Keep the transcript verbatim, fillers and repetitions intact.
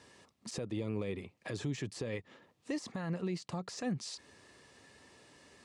said the young lady, as who should say, "This man at least talks sense."